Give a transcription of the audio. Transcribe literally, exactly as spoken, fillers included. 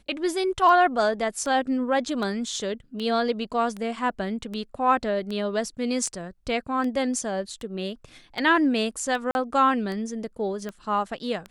It was intolerable that certain regiments should, merely because they happened to be quartered near Westminster, take on themselves to make and unmake several governments in the course of half a year.